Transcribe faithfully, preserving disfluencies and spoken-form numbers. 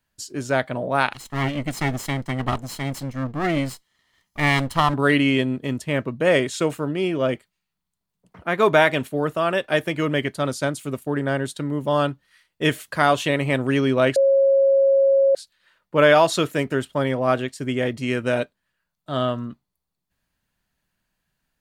is that going to last, right? You could say the same thing about the Saints and Drew Brees and Tom Brady in, in Tampa Bay. So for me, like, I go back and forth on it. I think it would make a ton of sense for the 49ers to move on if Kyle Shanahan really likes. But I also think there's plenty of logic to the idea that um,